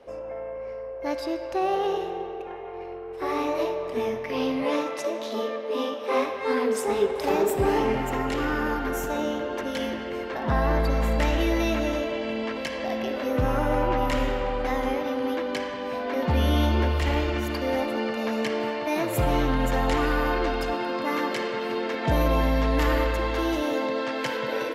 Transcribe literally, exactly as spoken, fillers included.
What you think? Violet, blue, green, red to keep me at arm's length. There's things I wanna say to you, but I'll just lay with it. Like if you want me without hurting me, you'll be the first to ever did. There's things I wanna talk about, but better not to give.